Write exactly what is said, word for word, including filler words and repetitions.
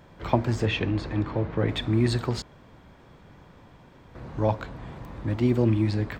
Compositions incorporate musical, rock, medieval music,